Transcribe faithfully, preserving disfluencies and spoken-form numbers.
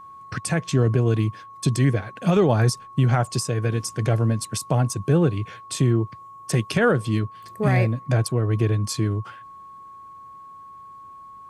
protect your ability to do that. Otherwise, you have to say that it's the government's responsibility to take care of you. Right. And that's where we get into